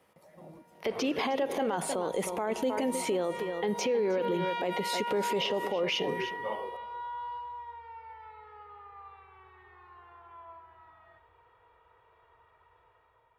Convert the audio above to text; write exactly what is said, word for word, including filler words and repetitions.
The deep head of the mussel is partly concealed anteriorly by the superficial portion.